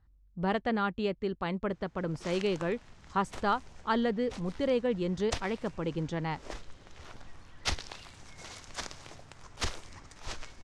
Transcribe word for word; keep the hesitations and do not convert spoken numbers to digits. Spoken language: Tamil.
பரதநாட்டியத்தில் பயன்படுத்தப்படும் சைகைகள் ஹஸ்தா அல்லது முத்திரைகள் என்று அழைக்கப்படுகின்றன.